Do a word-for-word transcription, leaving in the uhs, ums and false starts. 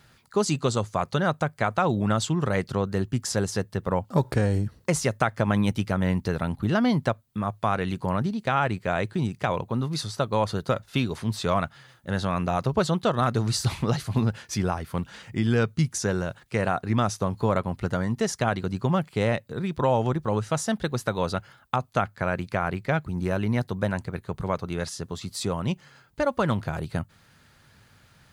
Così cosa ho fatto? Ne ho attaccata una sul retro del Pixel sette Pro. Ok. E si attacca magneticamente tranquillamente, appare l'icona di ricarica e quindi, cavolo, quando ho visto sta cosa ho detto, eh, figo, funziona, e me sono andato. Poi sono tornato e ho visto l'iPhone, sì l'iPhone, il Pixel che era rimasto ancora completamente scarico. Dico, ma che riprovo, riprovo e fa sempre questa cosa, attacca la ricarica, quindi è allineato bene anche perché ho provato diverse posizioni, però poi non carica.